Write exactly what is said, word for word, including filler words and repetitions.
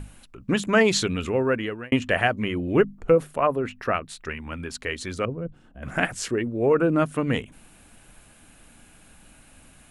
but Miss Mason has already arranged to have me whip her father's trout stream when this case is over, and that's reward enough for me.